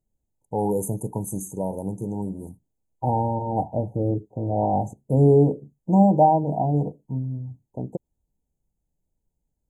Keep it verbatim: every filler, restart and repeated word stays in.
¿O eso en qué consiste? La verdad no entiendo muy bien. Ah, ok, como... Eh, no, dale, a ver. mm,